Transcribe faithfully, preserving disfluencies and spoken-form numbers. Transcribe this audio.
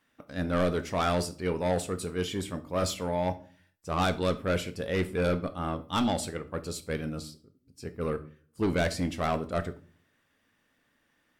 And there are other trials that deal with all sorts of issues from cholesterol to high blood pressure to AFib. Uh, I'm also going to participate in this particular flu vaccine trial that Doctor